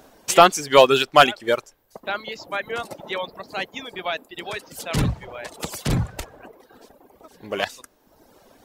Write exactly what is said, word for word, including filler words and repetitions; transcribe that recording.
Станции сбивал, даже это маленький верт. Там есть момент, где он просто один убивает, переводится и второй сбивает. Бля.